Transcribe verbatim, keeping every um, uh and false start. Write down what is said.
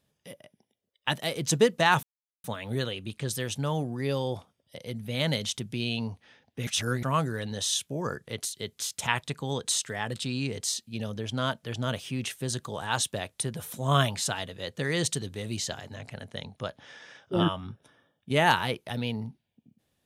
it's a bit baffling, really, because there's no real advantage to being bigger, stronger in this sport. It's it's tactical, it's strategy. It's you know there's not there's not a huge physical aspect to the flying side of it. There is to the bivvy side and that kind of thing. But um, yeah, I I mean,